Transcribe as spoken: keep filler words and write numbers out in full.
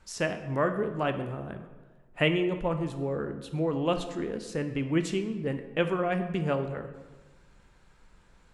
sat Margaret Liebenheim, hanging upon his words, more lustrous and bewitching than ever I had beheld her.